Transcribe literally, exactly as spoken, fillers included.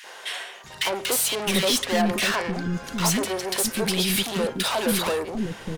ein bisschen gerecht werden kann. Außerdem sind es wirklich viele tolle Folgen.